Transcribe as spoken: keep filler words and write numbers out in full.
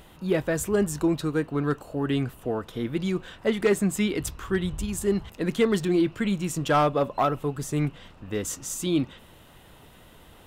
E F S lens is going to look like when recording four K video. As you guys can see, it's pretty decent, and the camera is doing a pretty decent job of autofocusing this scene.